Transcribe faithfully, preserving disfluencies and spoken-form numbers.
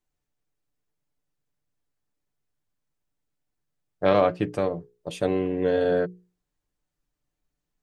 اه اكيد طبعا عشان